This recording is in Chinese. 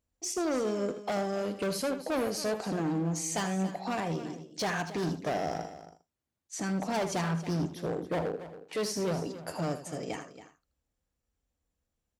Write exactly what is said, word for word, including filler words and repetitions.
是呃，有时候贵的时候可能三块加币的，三块加币左右，就是有一颗这样。